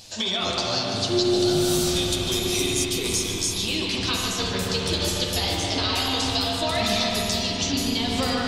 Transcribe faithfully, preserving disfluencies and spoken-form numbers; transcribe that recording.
Me out. In his cases. You concocted some ridiculous defense, and I almost fell for it, but did you never